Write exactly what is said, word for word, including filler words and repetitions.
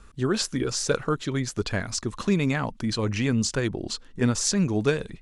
Eurystheus set Hercules the task of cleaning out these Augean stables in a single day.